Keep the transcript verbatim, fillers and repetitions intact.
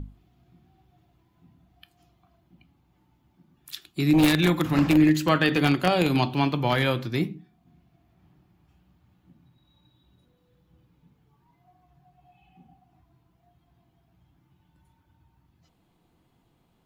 ఇది నియర్లీ ఒక twenty minutes పాటు అయితే కనుక మొత్తం అంతా బాయిల్ అవుతుంది.